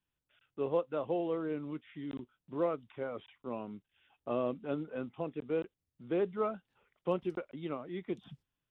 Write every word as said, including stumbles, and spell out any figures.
the the whole area in which you broadcast from, um, and and Pontevedra, Pontevedra, you know, you could